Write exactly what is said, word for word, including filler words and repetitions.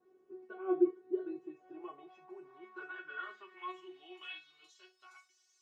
Deve ser extremamente bonita, né, velho? Olha só como azulou mais o meu setup.